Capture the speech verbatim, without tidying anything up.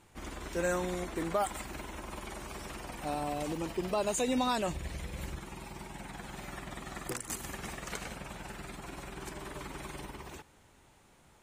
Ito na yung timba. Uh, limang timba. Nasaan yung mga ano?